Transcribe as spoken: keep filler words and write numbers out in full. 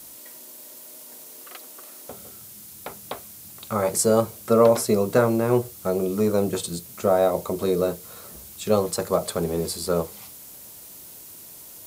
Alright, so they're all sealed down now. I'm going to leave them just to dry out completely. Should only take about twenty minutes or so.